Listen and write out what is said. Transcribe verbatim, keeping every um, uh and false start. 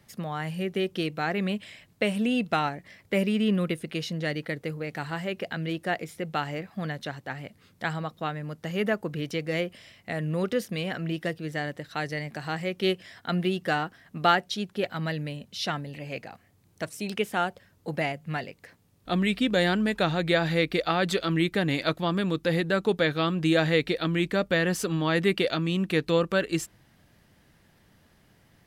इस मुआहदे के बारे में पहली बार तहरीरी नोटिफिकेशन जारी करते हुए कहा है कि अमेरिका इससे बाहर होना चाहता है। ताहम अक़वाम मुत्तहिदा को भेजे गए नोटिस में अमेरिका की वज़ारत ख़ारजा ने कहा है कि अमेरिका बातचीत के अमल में शामिल रहेगा। तफसील के साथ उबैद मलिक। अमरीकी बयान में कहा गया है कि आज अमेरिका ने अक़वाम मुत्तहिदा को पैगाम दिया है कि अमेरिका पेरिस मुआहदे के अमीन के तौर पर इस